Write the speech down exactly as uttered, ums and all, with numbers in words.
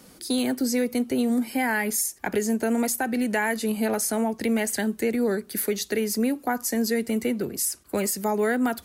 quinhentos e oitenta e um reais, apresentando uma estabilidade em relação ao trimestre anterior, que foi de três mil quatrocentos e oitenta e dois. Com esse valor, Mato